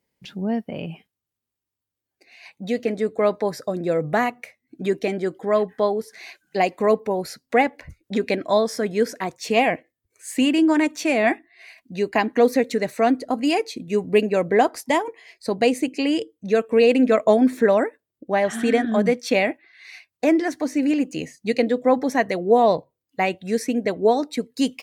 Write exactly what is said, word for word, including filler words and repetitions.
worthy. You can do crow pose on your back. You can do crow pose, like crow pose prep. You can also use a chair. Sitting on a chair, you come closer to the front of the edge. You bring your blocks down. So basically, you're creating your own floor while ah. sitting on the chair. Endless possibilities. You can do crow pose at the wall, like using the wall to kick.